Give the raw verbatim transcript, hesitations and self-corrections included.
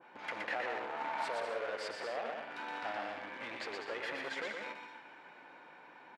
from the cattle side of the supply um, into the beef industry.